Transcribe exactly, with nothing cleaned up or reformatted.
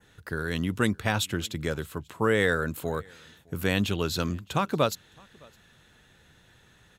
And you bring pastors together for prayer and for evangelism. Talk about